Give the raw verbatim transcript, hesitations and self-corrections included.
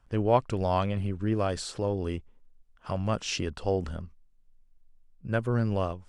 They walked along, and he realized slowly how much she had told him. Never in love,